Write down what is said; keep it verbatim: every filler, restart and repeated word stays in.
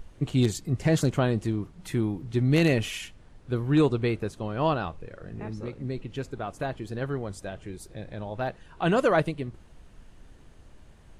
think he is intentionally trying to to diminish the real debate that's going on out there and, and make, make it just about statues and everyone's statues and, and all that. Another, I think, imp-